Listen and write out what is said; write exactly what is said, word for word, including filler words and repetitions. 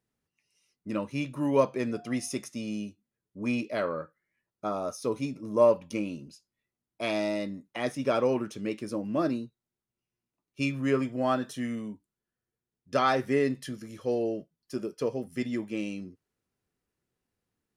You know, he grew up in the three sixty Wii era, uh, so he loved games. And as he got older to make his own money, he really wanted to dive into the whole to the to a whole video game